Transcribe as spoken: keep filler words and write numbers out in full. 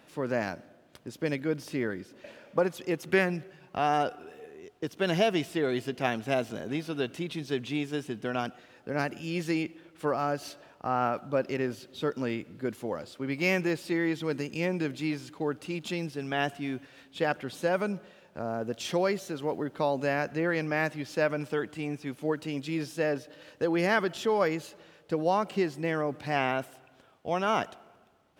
for that. It's been a good series. But it's it's been uh, it's been a heavy series at times, hasn't it? These are the teachings of Jesus. They're not they're not easy for us, uh, but it is certainly good for us. We began this series with the end of Jesus' core teachings in Matthew chapter seven. Uh, the choice is what we call that. There in Matthew seven, thirteen through fourteen, Jesus says that we have a choice to walk his narrow path or not.